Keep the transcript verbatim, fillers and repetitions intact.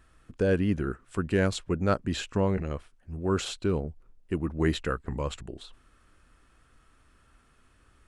that either, for gas would not be strong enough, and worse still, it would waste our combustibles.